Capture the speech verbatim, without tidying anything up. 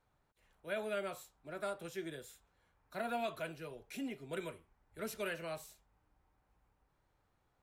おはようございます。村田俊之です。体は頑丈、筋肉もりもり。よろしくお願いします。